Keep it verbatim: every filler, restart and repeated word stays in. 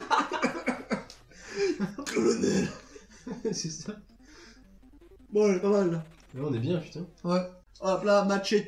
Colonel. C'est ça. Bon allez, pas mal là. Mais on est bien putain. Ouais. Hop là, machete.